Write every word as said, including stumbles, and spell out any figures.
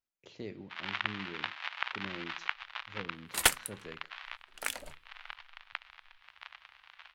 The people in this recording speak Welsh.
Lliw yng Nghymru gwneud fynd ychydig.